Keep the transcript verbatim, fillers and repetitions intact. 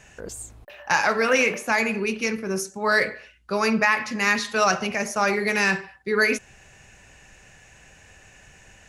A really exciting weekend for the sport. Going back to Nashville, I think I saw you're going to be racing